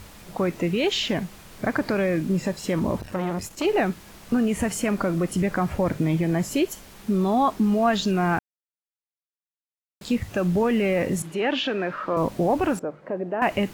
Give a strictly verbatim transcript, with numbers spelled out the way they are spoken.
какой-то вещи, да, которые не совсем в твоем стиле, ну, не совсем как бы тебе комфортно ее носить, но можно каких-то более сдержанных образов, когда это